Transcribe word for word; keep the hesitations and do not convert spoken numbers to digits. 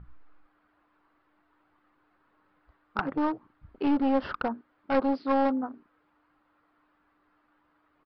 Орел и решка, Аризона.